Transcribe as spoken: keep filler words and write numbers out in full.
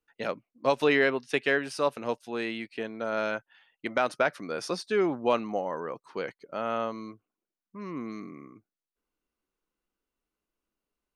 you know, hopefully you're able to take care of yourself, and hopefully you can uh, you can bounce back from this. Let's do one more real quick. Um, hmm.